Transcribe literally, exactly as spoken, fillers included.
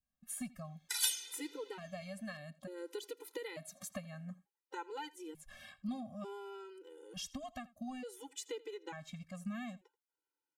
Цикл. Цикл, да. Да, я знаю. Это то, что повторяется постоянно. Да, молодец. Ну, э, что такое зубчатая передача? Вика знает?